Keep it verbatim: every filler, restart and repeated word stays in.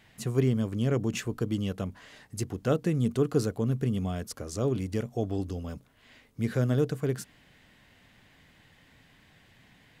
время вне рабочего кабинета. Депутаты не только законы принимают, сказал лидер облдумы. Михаил Налетов, Александр.